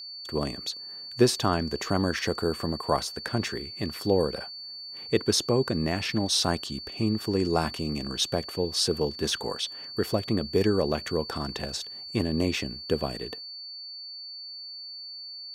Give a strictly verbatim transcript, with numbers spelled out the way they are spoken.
Williams. This time the tremor shook her from across the country in Florida. It bespoke a national psyche painfully lacking in respectful civil discourse, reflecting a bitter electoral contest in a nation divided.